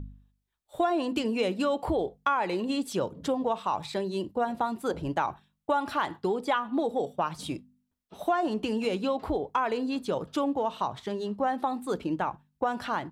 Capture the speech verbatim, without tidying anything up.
欢迎订阅优酷二零一九中国好声音官方自频道，观看独家幕后花絮。欢迎订阅优酷二零一九中国好声音官方自频道，观看